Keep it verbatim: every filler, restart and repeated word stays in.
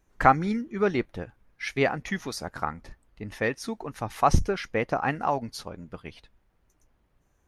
Camin überlebte, schwer an Typhus erkrankt, den Feldzug und verfasste später einen Augenzeugenbericht.